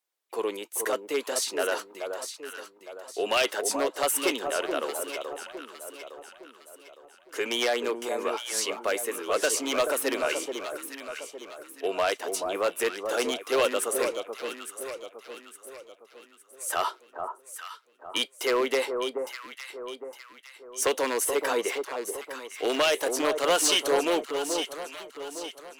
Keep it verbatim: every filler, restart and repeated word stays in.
頃に使っていた品だ。お前たちの助けになるだろう。組合の件は心配せず私に任せるがいい。お前たちには絶対に手は出させん。さあ、行っておいで。外の世界でお前たちの正しいと思う